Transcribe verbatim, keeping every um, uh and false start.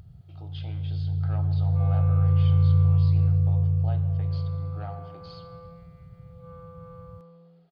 Changes in chromosomal aberrations were seen in both flight-fixed and ground-fixed